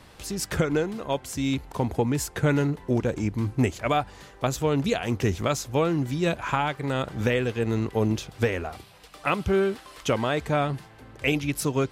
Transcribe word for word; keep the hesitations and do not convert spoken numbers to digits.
sie es können, ob sie Kompromiss können oder eben nicht. Aber was wollen wir eigentlich? Was wollen wir Hagener Wählerinnen und Wähler? Ampel, Jamaika, Angie zurück,